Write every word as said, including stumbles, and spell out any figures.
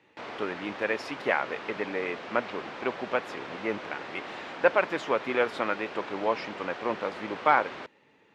degli interessi chiave e delle maggiori preoccupazioni di entrambi. Da parte sua Tillerson ha detto che Washington è pronta a sviluppare